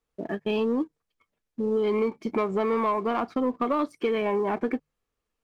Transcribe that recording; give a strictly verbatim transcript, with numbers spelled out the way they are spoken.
أغاني، وإن أنتِ تنظّمي مواضيع الأطفال وخلاص كده يعني أعتقد